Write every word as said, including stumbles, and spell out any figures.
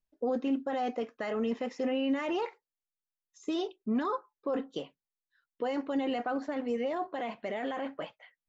útil para detectar una infección urinaria? ¿Sí? ¿No? ¿Por qué? Pueden ponerle pausa al video para esperar la respuesta.